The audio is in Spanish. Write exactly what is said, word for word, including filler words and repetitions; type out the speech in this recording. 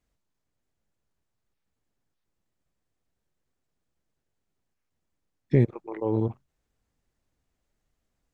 Sí, no, no lo dudo.